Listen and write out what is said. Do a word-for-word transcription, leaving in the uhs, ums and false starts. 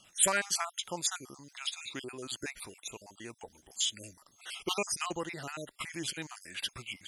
Fans had to consider them just as real as Bigfoot or the Abominable Snowman, but as nobody had previously managed to produce